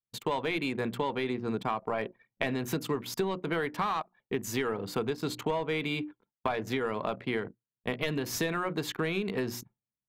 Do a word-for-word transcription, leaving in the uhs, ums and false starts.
twelve eighty, then twelve eighty is in the top right. And then since we're still at the very top, it's zero. So this is twelve eighty by zero up here. And in the center of the screen is